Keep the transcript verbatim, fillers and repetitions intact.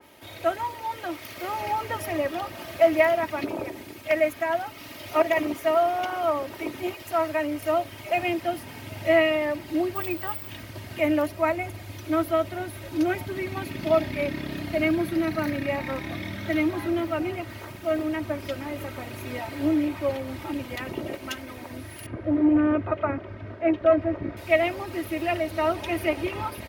Todo el mundo, todo el mundo celebró el Día de la Familia. El Estado organizó picnics, organizó eventos eh, muy bonitos en los cuales nosotros no estuvimos porque tenemos una familia rota, tenemos una familia con una persona desaparecida, un hijo, un familiar, un hermano, un, un papá. Entonces queremos decirle al Estado que seguimos